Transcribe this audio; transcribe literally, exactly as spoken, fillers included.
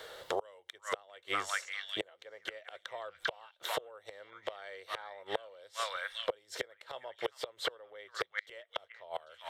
broke. It's not like he's, you know, going to get a car bought for him by Hal and Lois, but he's going to come up with some sort of way to get a car.